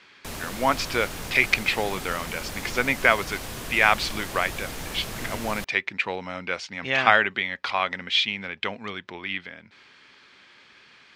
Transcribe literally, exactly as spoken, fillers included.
or wants to take control of their own destiny. Because I think that was a, the absolute right definition. Like, I want to take control of my own destiny. I'm yeah. tired of being a cog in a machine that I don't really believe in.